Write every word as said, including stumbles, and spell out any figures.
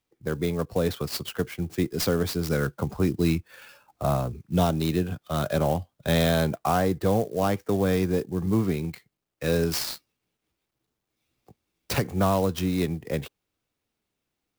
They're being replaced with subscription fee services that are completely um, non-needed uh, at all. And I don't like the way that we're moving as technology and, and